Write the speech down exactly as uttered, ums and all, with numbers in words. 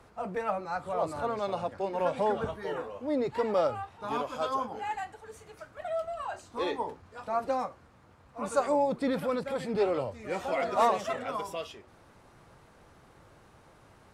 ربي راه معاك وراه معاك. خلونا نهبطوا نروحوا. وين يكمل؟ ديروا حاجه. لا لا ندخلوا سيدي في ما نعاونوش. تعرف تعرف نصحوا التليفونات كيفاش نديروا لهم؟ يا خو عندك ساشي عندك ساشي.